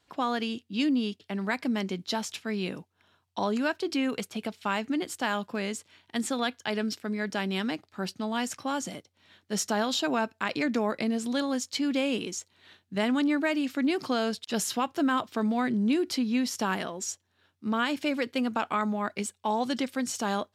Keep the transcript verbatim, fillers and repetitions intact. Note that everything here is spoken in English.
quality, unique, and recommended just for you. All you have to do is take a five-minute style quiz and select items from your dynamic, personalized closet. The styles show up at your door in as little as two days. Then when you're ready for new clothes, just swap them out for more new-to-you styles. My favorite thing about Armoire is all the different style